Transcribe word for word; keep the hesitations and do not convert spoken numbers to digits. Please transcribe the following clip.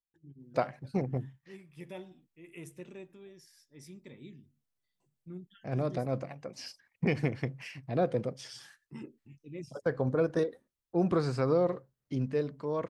Ta- Eh, ¿Qué tal? E- Este reto es, es increíble. Nunca antes Anota, visto. anota, entonces. Anota, entonces. Eres, Vas a comprarte un procesador Intel Core